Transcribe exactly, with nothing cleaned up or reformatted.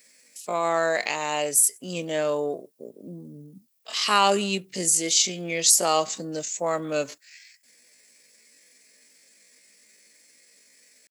far as, you know, w- how you position yourself in the form of